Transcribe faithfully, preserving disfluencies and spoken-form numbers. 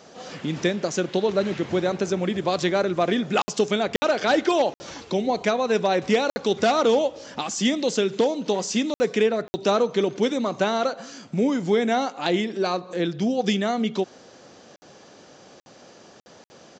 Intenta hacer todo el daño que puede antes de morir y va a llegar el barril. Blast Off en la cara, Jaiko. Cómo acaba de baitear a Kotaro, haciéndose el tonto, haciéndole creer a Kotaro que lo puede matar. Muy buena ahí la, el dúo dinámico.